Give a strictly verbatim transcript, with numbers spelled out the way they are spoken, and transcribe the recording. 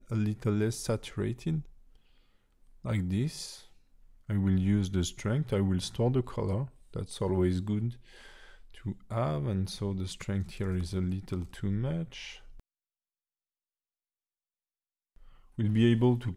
a little less saturated, like this. I will use the strength, I will store the color, that's always good to have, and so the strength here is a little too much. We'll be able to